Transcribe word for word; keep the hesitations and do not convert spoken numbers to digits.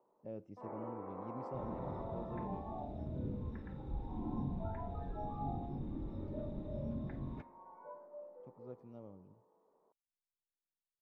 Evet, Instagram'dan da oluyor. yirmi saniye fazla geliyor. Çok güzel filmler var hocam.